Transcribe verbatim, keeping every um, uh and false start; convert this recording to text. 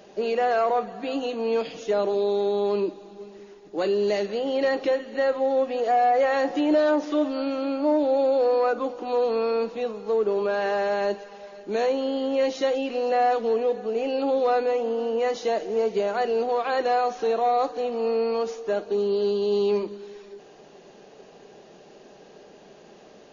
إلى ربهم يحشرون والذين كذبوا بآياتنا صم وبكم في الظلمات من يشاء الله يضلله ومن يشاء يجعله على صراط مستقيم